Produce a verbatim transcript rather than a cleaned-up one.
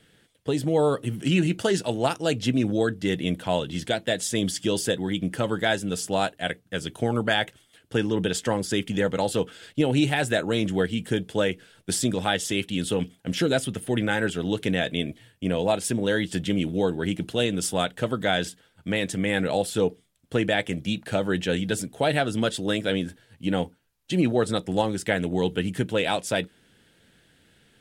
Plays more he, – he plays a lot like Jimmy Ward did in college. He's got that same skill set where he can cover guys in the slot at a, as a cornerback, play a little bit of strong safety there, but also, you know, he has that range where he could play the single high safety. And so I'm sure that's what the 49ers are looking at in, you know, a lot of similarities to Jimmy Ward where he could play in the slot, cover guys man-to-man, and also play back in deep coverage. Uh, he doesn't quite have as much length. I mean, you know, Jimmy Ward's not the longest guy in the world, but he could play outside